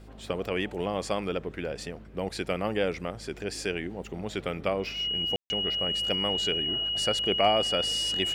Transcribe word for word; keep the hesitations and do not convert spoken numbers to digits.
Tu t'en vas travailler pour l'ensemble de la population. Donc, c'est un engagement, c'est très sérieux. En tout cas, moi, c'est une tâche, une fonction que je prends extrêmement au sérieux. Ça se prépare, ça se réfléchit.